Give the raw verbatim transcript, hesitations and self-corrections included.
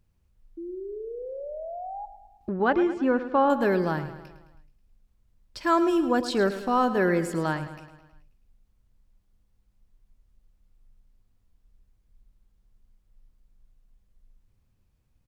What is your father like? Tell me what your father is like.